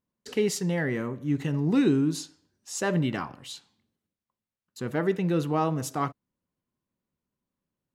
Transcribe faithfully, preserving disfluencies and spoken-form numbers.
case scenario, you can lose seventy dollars. So if everything goes well and the stock